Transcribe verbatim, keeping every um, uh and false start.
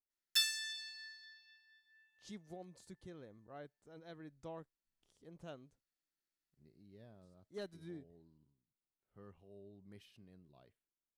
she wants to kill him, right? And every dark intent. Yeah, that's yeah, the whole, her whole mission in life.